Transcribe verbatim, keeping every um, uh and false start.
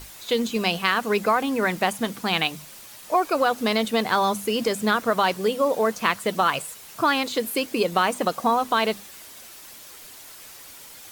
questions you may have regarding your investment planning. Orca Wealth Management, L L C does not provide legal or tax advice. Clients should seek the advice of a qualified